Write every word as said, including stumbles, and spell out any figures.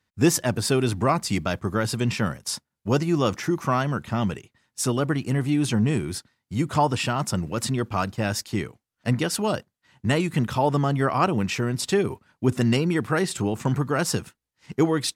This episode is brought to you by Progressive Insurance. Whether you love true crime or comedy, celebrity interviews or news, you call the shots on what's in your podcast queue. And guess what? Now you can call them on your auto insurance too with the Name Your Price tool from Progressive. It works